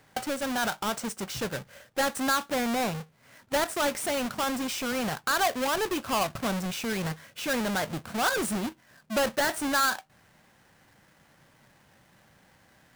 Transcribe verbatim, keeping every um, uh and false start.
autism, not an autistic sugar. That's not their name. That's like saying clumsy Sharina. I don't want to be called clumsy Sharina. Sharina might be clumsy, but that's not